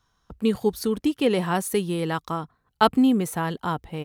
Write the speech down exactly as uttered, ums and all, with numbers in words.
اپنی خوبصورتی کے لحاظ سے یہ علاقہ اپنی مثال آپ ہے ۔